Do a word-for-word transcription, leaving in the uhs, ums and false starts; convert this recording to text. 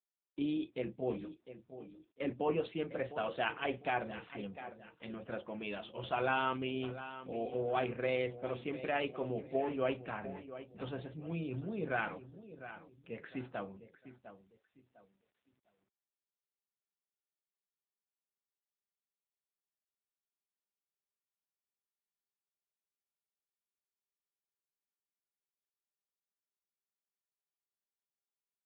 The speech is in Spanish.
y el pollo. El pollo siempre está, o sea, hay carne siempre en nuestras comidas, o salami, o, o hay res, pero siempre hay como pollo, hay carne. Entonces es muy, muy raro que exista uno.